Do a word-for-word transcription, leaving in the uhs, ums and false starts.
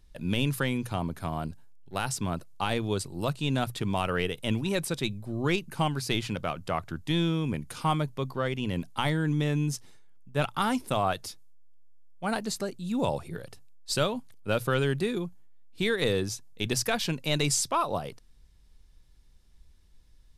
at Mainframe Comic-Con last month. I was lucky enough to moderate it, and we had such a great conversation about Doctor Doom and comic book writing and Ironmans that I thought, why not just let you all hear it? So, without further ado, here is a discussion and a spotlight